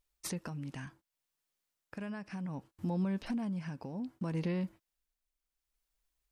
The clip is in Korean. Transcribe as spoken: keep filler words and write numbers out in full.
있을 겁니다. 그러나 간혹 몸을 편안히 하고 머리를